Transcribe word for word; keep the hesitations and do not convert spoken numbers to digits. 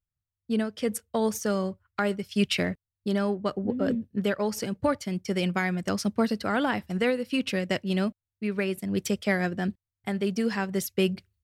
you know, kids also are the future. You know, what mm. uh, they're also important to the environment. They're also important to our life. And they're the future that, you know, we raise and we take care of them. And they do have this big